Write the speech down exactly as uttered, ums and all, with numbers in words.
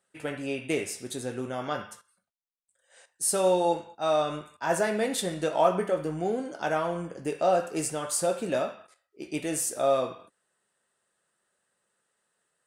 twenty-eight days, which is a lunar month. So um, as I mentioned, the orbit of the moon around the earth is not circular. It is uh,